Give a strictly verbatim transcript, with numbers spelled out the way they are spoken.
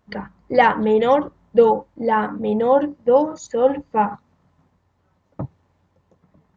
La menor, do, la menor, do, sol, fa.